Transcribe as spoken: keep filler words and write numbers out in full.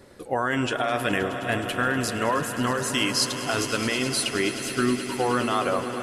Orange Avenue and turns north-northeast as the main street through Coronado.